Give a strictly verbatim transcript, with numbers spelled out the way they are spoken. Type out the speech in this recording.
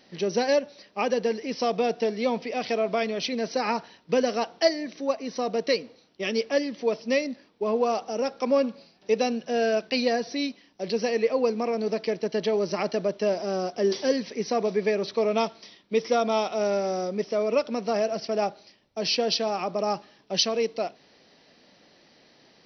الجزائر. عدد الإصابات اليوم في آخر أربع وعشرين ساعة بلغ ألف وإصابتين، يعني ألف واثنين، وهو رقم إذن قياسي. الجزائر لأول مرة نذكر تتجاوز عتبة الألف إصابة بفيروس كورونا، مثل ما مثل الرقم الظاهر أسفل الشاشة عبر الشريط.